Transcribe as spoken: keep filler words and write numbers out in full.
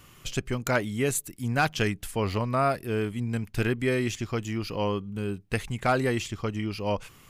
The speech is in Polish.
Szczepionka jest inaczej tworzona, w innym trybie, jeśli chodzi już o technikalia, jeśli chodzi już o